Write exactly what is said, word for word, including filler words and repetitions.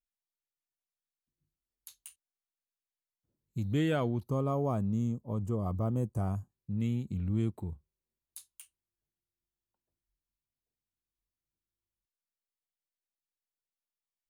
Ìgbéyàwó Tọ́lá wà ní ọjọ́ Àbámẹ́ta ní ìlú Èkó.